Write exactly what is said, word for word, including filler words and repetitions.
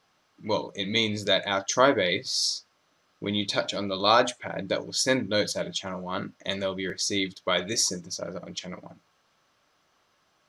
well, it means that our Tribase, when you touch on the large pad, that will send notes out of channel one, and they'll be received by this synthesizer on channel one.